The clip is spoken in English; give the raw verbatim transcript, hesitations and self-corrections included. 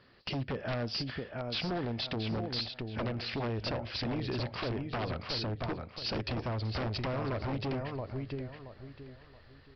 Keep it as, Keep it as small instalments and then fly it off. So use it as a credit balance. So put, say, two thousand pounds down like we do.